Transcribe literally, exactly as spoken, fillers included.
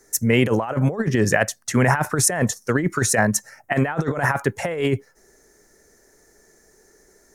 made a lot of mortgages at two and a half percent, three percent, and now they're going to have to pay